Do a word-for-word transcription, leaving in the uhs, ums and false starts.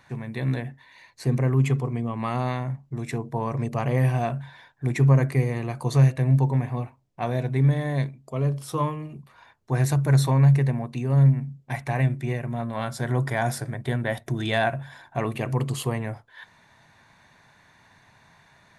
¿Tú me entiendes? Siempre lucho por mi mamá, lucho por mi pareja, lucho para que las cosas estén un poco mejor. A ver, dime cuáles son pues esas personas que te motivan a estar en pie, hermano, a hacer lo que haces, ¿me entiendes? A estudiar, a luchar por tus sueños.